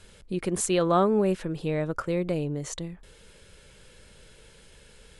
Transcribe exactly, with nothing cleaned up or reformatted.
You can see a long way from here of a clear day, mister.